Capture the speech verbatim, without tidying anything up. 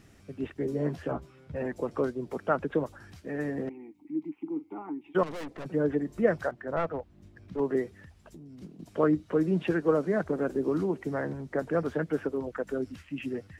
di esperienza è qualcosa di importante. Insomma, eh, le difficoltà ci sono. Poi in campionato Serie B è un campionato dove mh, puoi, puoi vincere con la prima e poi perdere con l'ultima. È un campionato sempre stato un campionato difficile